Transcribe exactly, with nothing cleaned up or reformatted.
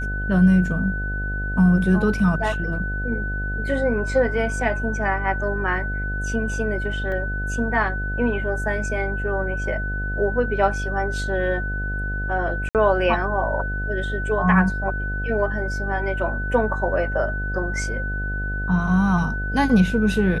的那种，嗯，我觉得都挺好吃的。嗯，就是你吃的这些馅儿听起来还都蛮清新的，就是清淡。因为你说三鲜猪肉那些，我会比较喜欢吃，呃，猪肉莲藕或者是猪肉大葱，因为我很喜欢那种重口味的东西。啊，那你是不是